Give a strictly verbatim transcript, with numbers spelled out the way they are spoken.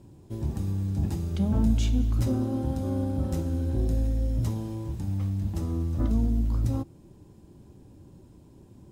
Don't you cry, don't cry.